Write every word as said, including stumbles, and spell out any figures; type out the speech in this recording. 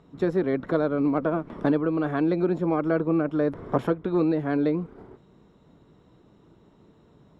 వచ్చేసి red colour అనమాట. And ఇప్పుడు మన హ్యాండ్లింగ్ గురించి మాట్లాడుకున్నట్లయితే పర్ఫెక్ట్గా ఉంది హ్యాండ్లింగ్.